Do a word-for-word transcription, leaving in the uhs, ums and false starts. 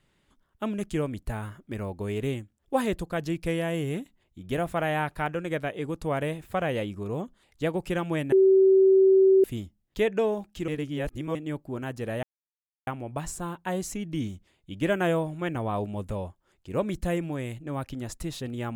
amu nĩ kilomita mĩrongo ĩrĩ. Wahĩtũka J K I A, ingĩra bara ya kando nĩgetha ĩgũtware bara ya igũrũ ya gũkĩra mwena fi. Kĩndũ kĩrĩgia thimo nĩ ũkuona njĩra ya Mombasa I C D, ingĩra nayo mwena wa umotho. Kilomita ĩmwe nĩ wakinya station ya